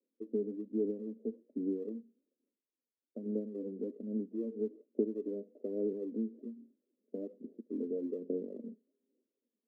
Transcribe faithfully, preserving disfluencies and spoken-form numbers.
Böyle videolarını çok seviyorum. Ondan dolayı zaten hani diğer vakitleri de biraz kolay olduğu için rahat bir şekilde geldi oraya yani.